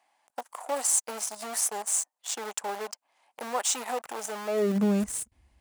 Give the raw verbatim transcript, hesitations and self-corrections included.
"Of course it is useless," she retorted, in what she hoped was a low voice.